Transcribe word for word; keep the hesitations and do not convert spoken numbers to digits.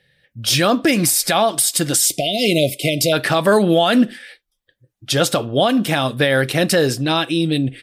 Jumping stomps to the spine of Kenta. Cover one. Just a one count there. Kenta is not even